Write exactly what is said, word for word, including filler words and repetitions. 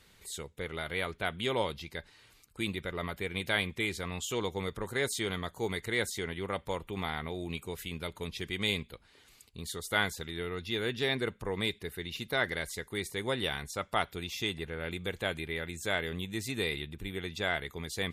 per la realtà biologica, quindi per la maternità intesa non solo come procreazione ma come creazione di un rapporto umano unico fin dal concepimento. In sostanza l'ideologia del gender promette felicità grazie a questa eguaglianza, a patto di scegliere la libertà di realizzare ogni desiderio e di privilegiare come sempre